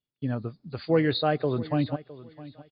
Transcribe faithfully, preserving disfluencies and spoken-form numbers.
you know, the, the four-year cycles and twenty twenty.